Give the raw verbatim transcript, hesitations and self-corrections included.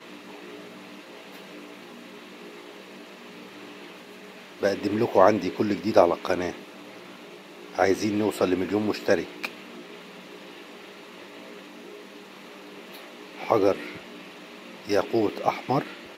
بقدم لكم عندي كل جديد على القناة. عايزين نوصل لمليون مشترك. حجر ياقوت احمر